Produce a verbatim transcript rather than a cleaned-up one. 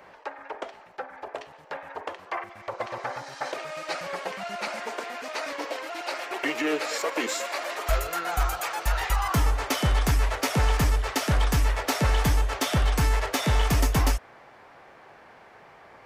D J Satis.